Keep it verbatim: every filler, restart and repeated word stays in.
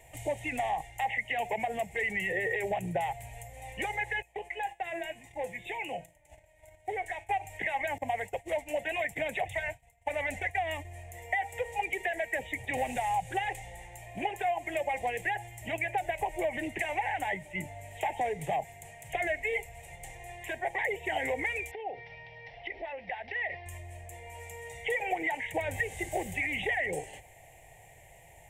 continent africain comme dans le pays et Rwanda. Ils mettent toute l'État à la disposition, non? Pour être capable de travailler ensemble avec toi, pour monter nos écrans, j'ai fait pendant vingt-cinq ans. Et tout le monde qui te met la structure Rwanda en place, monter en place pour le tête, ils ont été d'accord pour venir travailler en Haïti. Ça, c'est exemple. Ça veut dire, ce n'est pas ici, même tout, qui va regarder, qui moun y a choisi, qui pour diriger.